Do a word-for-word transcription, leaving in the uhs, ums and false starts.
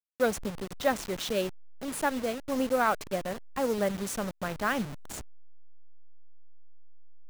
Rose pink is just your shade, and someday, when we go out together, I will lend you some of my diamonds."